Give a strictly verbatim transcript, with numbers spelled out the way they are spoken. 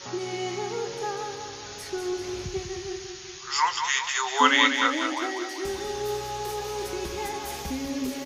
Жуткие теории.